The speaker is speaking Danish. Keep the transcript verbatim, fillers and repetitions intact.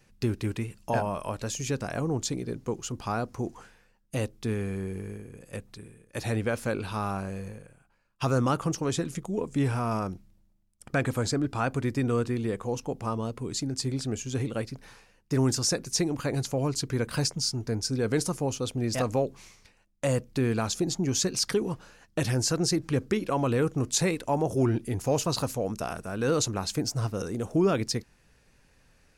Det er jo det. Er jo det. Og, ja. og der synes jeg, der er jo nogle ting i den bog, som peger på, at, øh, at, at han i hvert fald har, øh, har været en meget kontroversiel figur. Vi har, man kan for eksempel pege på det, det er noget af det, Lea Korsgaard peger meget på i sin artikel, som jeg synes er helt rigtigt. Det er nogle interessante ting omkring hans forhold til Peter Christensen, den tidligere venstreforsvarsminister, ja. hvor at øh, Lars Findsen jo selv skriver, at han sådan set bliver bedt om at lave et notat om at rulle en forsvarsreform, der, der er lavet, og som Lars Findsen har været en af hovedarkitekterne.